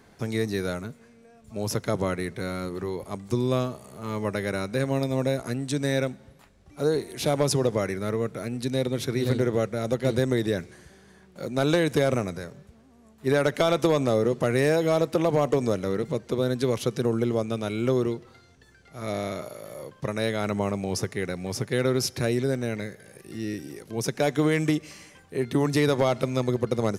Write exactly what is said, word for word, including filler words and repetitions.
സംഗീതം ചെയ്തതാണ്. മൂസക്ക പാടിയിട്ട് ഒരു അബ്ദുള്ള വടകര, അദ്ദേഹമാണ് നമ്മുടെ അഞ്ചു നേരം, അത് ഷാബാസ് കൂടെ പാടിയിരുന്നു. ഒരു പാട്ട് അഞ്ചു നേരം ഷെരീഫിൻ്റെ ഒരു പാട്ട്, അതൊക്കെ അദ്ദേഹം എഴുതിയാണ്. നല്ല എഴുത്തുകാരനാണ് അദ്ദേഹം. ഇത് ഇടക്കാലത്ത് വന്ന ഒരു പഴയ കാലത്തുള്ള പാട്ടൊന്നുമല്ല, ഒരു പത്ത് പതിനഞ്ച് വർഷത്തിനുള്ളിൽ വന്ന നല്ലൊരു പ്രണയഗാനമാണ് മൂസക്കയുടെ. മൂസക്കയുടെ ഒരു സ്റ്റൈല് തന്നെയാണ് ഈ മൂസക്കാക്ക് വേണ്ടി ട്യൂൺ ചെയ്ത പാട്ടെന്ന് നമുക്ക് പെട്ടെന്ന് മനസ്സിലാക്കാം.